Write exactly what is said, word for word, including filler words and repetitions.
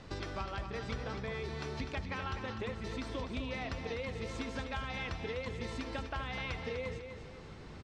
Se falar é treze também, fica calado é treze. Se sorrir é treze, se zangar é treze, se cantar é treze.